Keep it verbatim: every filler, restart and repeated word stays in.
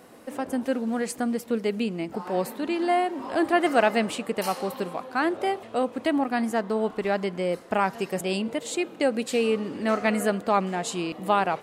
De față, în Târgu Mureș stăm destul de bine cu posturile. Într-adevăr, avem și câteva posturi vacante. Putem organiza două perioade de practică, de internship. De obicei ne organizăm toamna și vara.